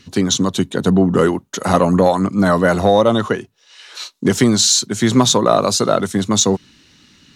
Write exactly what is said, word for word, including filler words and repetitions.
Någonting som jag tycker att jag borde ha gjort häromdagen när jag väl har energi. Det finns, det finns massor att lära sig där. Det finns massor